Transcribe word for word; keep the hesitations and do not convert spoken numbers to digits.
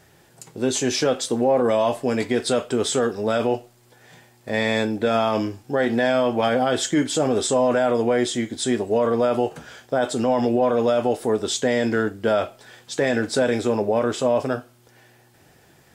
This just shuts the water off when it gets up to a certain level. And um, right now I, I scooped some of the salt out of the way so you can see the water level. That's a normal water level for the standard uh, standard settings on a water softener.